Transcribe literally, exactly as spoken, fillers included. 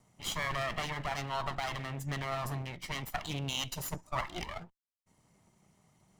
sure that, that you're getting all the vitamins, minerals, and nutrients that you need to support you.